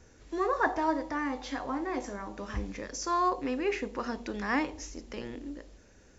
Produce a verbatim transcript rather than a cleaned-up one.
Mono Hotel that time I check one night is around two hundred so maybe we should book her two nights you think